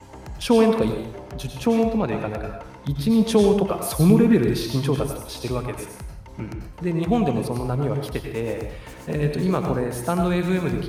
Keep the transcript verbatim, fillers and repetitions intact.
兆円とかじゅっちょうえんとまでいかないかな、いち、にちょうとかそのレベルで資金調達とかしてるわけです。うん、で日本でもその波は来てて、えー、と今これスタンド エフエム で聞